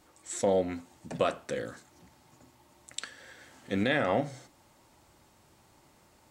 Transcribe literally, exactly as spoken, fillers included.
foam butt there. And now